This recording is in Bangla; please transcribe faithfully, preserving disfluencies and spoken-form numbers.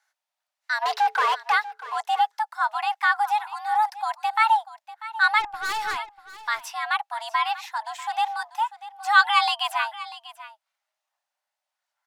আমি কি কয়েকটা অতিরিক্ত খবরের কাগজের অনুরোধ করতে পারি? আমার ভয় হয় পাছে আমার পরিবারের সদস্যদের মধ্যে ঝগড়া লেগে যায়।